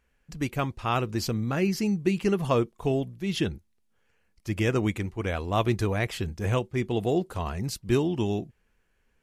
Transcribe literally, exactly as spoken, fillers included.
to become part of this amazing beacon of hope called Vision. Together we can put our love into action to help people of all kinds build or